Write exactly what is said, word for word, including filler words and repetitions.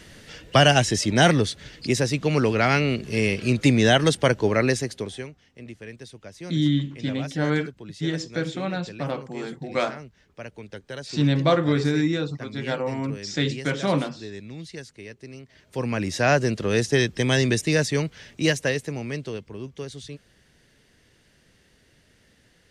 para asesinarlos, y es así como lograban eh, intimidarlos para cobrarles extorsión en diferentes ocasiones. Y en tienen que haber diez personas para poder jugar. Para contactar a su Sin embargo, ese día solo llegaron seis personas. De denuncias que ya tienen formalizadas dentro de este tema de investigación, y hasta este momento, de producto de esos cinco